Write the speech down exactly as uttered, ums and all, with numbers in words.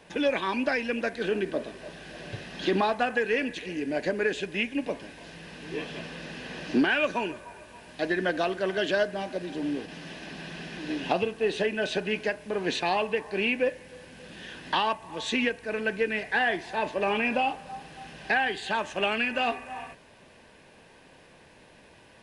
फिर रहाम दा इलम दा किसी नहीं पता कि मादा दे रेम च की है। मैं क्या मेरे सदीक नूं पता है, मैं विखाऊना अ जी मैं गल कर लगा शायद ना कभी सुनी हो। हजरत सैयदना सदीक अकबर विसाल दे करीब है, आप वसीयत करन लगे ने ऐ हिस्सा फलाने दा, ऐ हिस्सा फलाने दा।